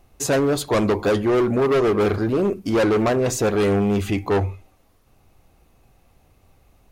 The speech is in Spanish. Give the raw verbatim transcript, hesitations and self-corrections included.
años cuando cayó el muro de Berlín y Alemania se reunificó.